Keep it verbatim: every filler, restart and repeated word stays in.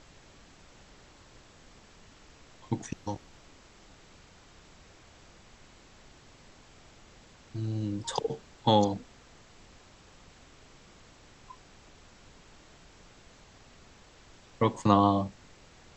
그렇구나. 음, 저, 어, 그렇구나.